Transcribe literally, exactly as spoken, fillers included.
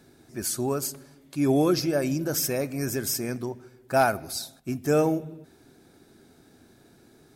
pessoas que hoje ainda seguem exercendo cargos. Então,